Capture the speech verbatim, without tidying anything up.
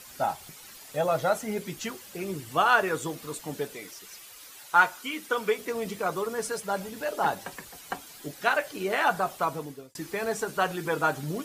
Tá. Ela já se repetiu em várias outras competências. Aqui também tem um indicador de necessidade de liberdade. O cara que é adaptável à mudança e tem a necessidade de liberdade muito